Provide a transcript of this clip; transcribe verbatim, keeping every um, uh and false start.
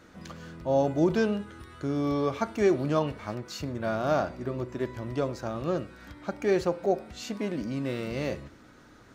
어, 모든 그 학교의 운영 방침이나 이런 것들의 변경 사항은 학교에서 꼭 십 일 이내에